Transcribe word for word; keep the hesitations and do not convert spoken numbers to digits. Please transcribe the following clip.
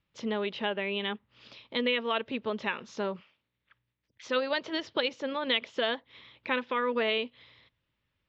to know each other, you know, and they have a lot of people in town. So, so we went to this place in Lenexa, kind of far away,